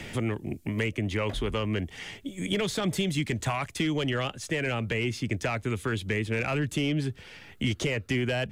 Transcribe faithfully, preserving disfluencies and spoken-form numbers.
and making jokes with them. And you, you know, some teams you can talk to when you're standing on base. You can talk to the first baseman. Other teams, you can't do that.